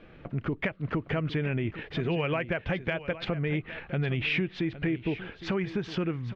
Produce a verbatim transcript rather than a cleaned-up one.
Captain Cook. Captain Cook comes in and he says, oh, I like that, take that, that's for me. And then he shoots these people. So he's this sort of